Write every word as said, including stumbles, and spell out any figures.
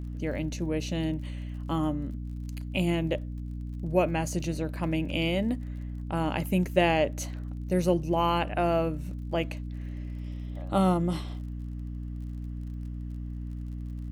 your intuition, um, and what messages are coming in. Uh, I think that there's a lot of like, um,